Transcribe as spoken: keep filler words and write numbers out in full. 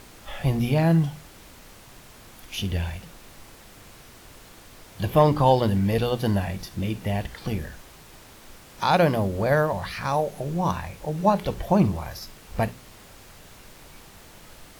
In the end, she died. The phone call in the middle of the night made that clear. I don't know where or how or why or what the point was, but